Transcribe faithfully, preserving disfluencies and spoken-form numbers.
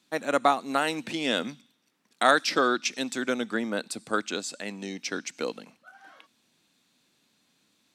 At about nine p.m., our church entered an agreement to purchase a new church building.